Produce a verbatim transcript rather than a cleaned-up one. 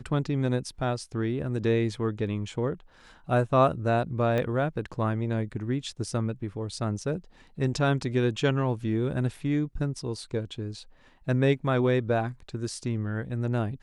twenty minutes past three and the days were getting short, I thought that by rapid climbing I could reach the summit before sunset, in time to get a general view and a few pencil sketches, and make my way back to the steamer in the night.